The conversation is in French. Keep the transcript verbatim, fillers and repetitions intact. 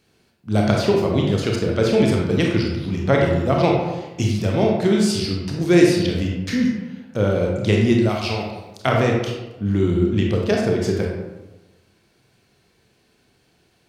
la passion, enfin oui, bien sûr, c'était la passion, mais ça ne veut pas dire que je ne voulais pas gagner de l'argent. Évidemment que si je pouvais, si j'avais pu euh, gagner de l'argent avec le, les podcasts, avec cette